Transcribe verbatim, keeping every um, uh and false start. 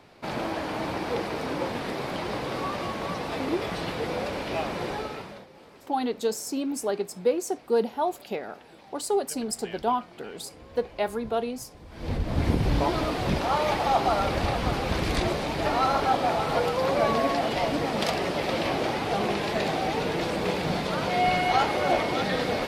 Point, it just seems like it's basic good health care, or so it seems to the doctors, that everybody's